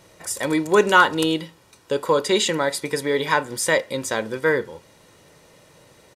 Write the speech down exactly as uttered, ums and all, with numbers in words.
And we would not need the quotation marks because we already have them set inside of the variable.